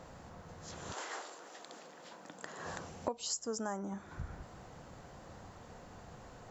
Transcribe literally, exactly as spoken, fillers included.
общество знания